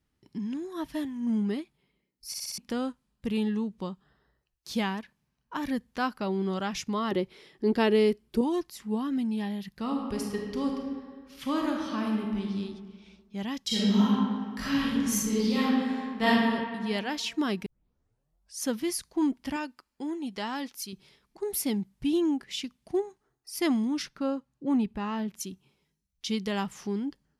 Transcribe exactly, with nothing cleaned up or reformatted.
Nu avea nume? Stă prin lupă. Chiar arăta ca un oraș mare, în care toți oamenii alergau peste tot, fără haine pe ei. Era ceva care îl speria, dar era și mai greu să vezi cum trag unii de alții, cum se împing și cum se mușcă unii pe alții. Cei de la fund